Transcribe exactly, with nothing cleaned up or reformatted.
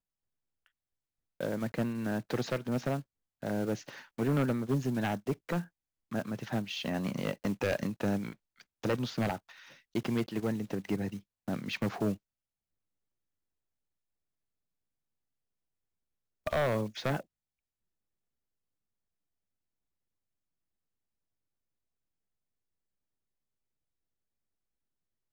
آه، مكان تروسارد مثلا. آه، بس مورينيو لما بينزل من على الدكه ما, ما تفهمش يعني. انت انت انت لعيب نص ملعب، ايه كميه الاجوان اللي انت بتجيبها دي؟ ما- مش مفهوم. اه بصراحه.